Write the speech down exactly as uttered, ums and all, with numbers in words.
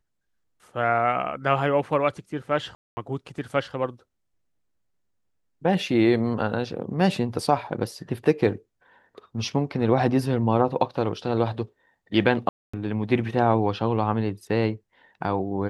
فده هيوفر وقت كتير فشخ، مجهود كتير فشخ برضه. ماشي، م- أنا ش- ماشي انت صح، بس تفتكر مش ممكن الواحد يظهر مهاراته اكتر لو اشتغل لوحده؟ يبان أكتر للمدير بتاعه هو شغله عامل ازاي، او